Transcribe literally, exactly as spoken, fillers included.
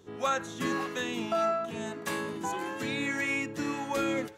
what you thinking? So reread the word